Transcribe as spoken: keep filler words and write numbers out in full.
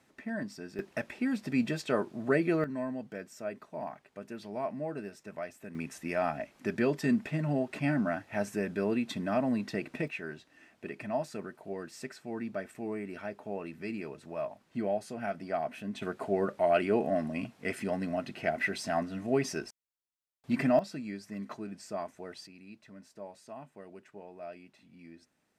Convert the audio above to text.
Appearances. It appears to be just a regular normal bedside clock, but there's a lot more to this device than meets the eye. The built-in pinhole camera has the ability to not only take pictures, but it can also record six forty by four eighty high quality video as well. You also have the option to record audio only if you only want to capture sounds and voices. You can also use the included software C D to install software which will allow you to use